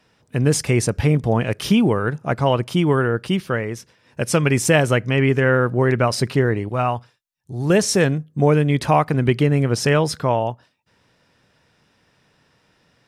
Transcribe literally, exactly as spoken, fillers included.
in this case, a pain point, a keyword. I call it a keyword or a key phrase that somebody says, like maybe they're worried about security. Well, listen more than you talk in the beginning of a sales call.